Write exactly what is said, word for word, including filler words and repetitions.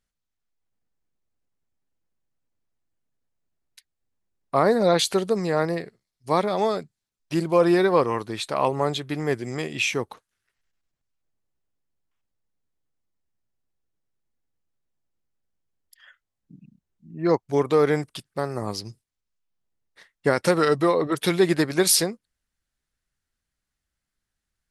Aynen araştırdım yani, var ama dil bariyeri var orada, işte Almanca bilmedin mi iş yok. Yok, burada öğrenip gitmen lazım. Ya tabii öbür, öbür türlü de gidebilirsin.